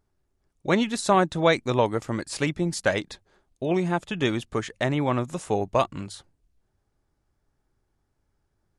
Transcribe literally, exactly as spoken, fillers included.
When you decide to wake the logger from its sleeping state, all you have to do is push any one of the four buttons.